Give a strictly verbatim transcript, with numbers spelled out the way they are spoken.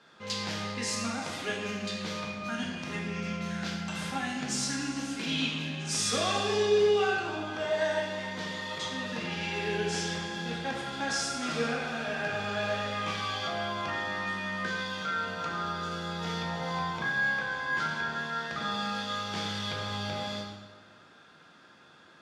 Is my friend, and in him I find sympathy. So I go back to the years that have passed me by.